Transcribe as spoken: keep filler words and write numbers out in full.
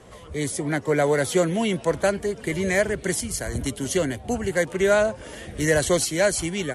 Es una colaboración muy importante que el I N R precisa de instituciones públicas y privadas y de la sociedad civil.